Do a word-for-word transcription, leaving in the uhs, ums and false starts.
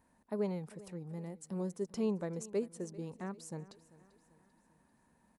I went in for three minutes and was detained by Miss Bates as being absent.